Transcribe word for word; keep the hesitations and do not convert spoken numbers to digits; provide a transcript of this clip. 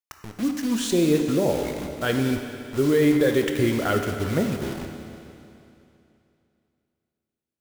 Would you say it long? I mean, the way that it came out of the mail.